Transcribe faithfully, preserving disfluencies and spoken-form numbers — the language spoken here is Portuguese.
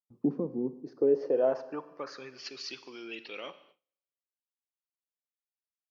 Por favor, esclarecerá as preocupações do seu círculo eleitoral?